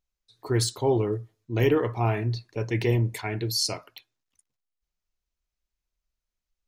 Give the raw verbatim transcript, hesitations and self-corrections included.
Chris Kohler later opined that the game kind of sucked.